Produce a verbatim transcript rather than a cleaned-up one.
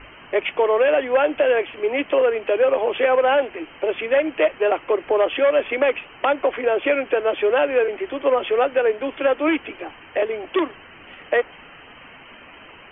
ex coronel ayudante del exministro del Interior José Abrahante, presidente de las corporaciones CIMEX, Banco Financiero Internacional y del Instituto Nacional de la Industria Turística, el INTUR,